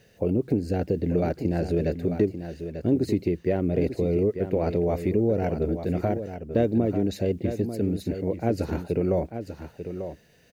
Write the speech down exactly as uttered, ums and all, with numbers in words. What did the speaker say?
ኮይኑ ክንዛተ ድልዋቲና ዝበለት ውድብ መንግስት ኢትዮጵያ መሬት ወይ ዕጡዋት ዋፊሩ ወራር በመጥንኻር ዳግማ ጆኖሳይድ ይፍጽም ጽንሑ አዘኻኺሩሎ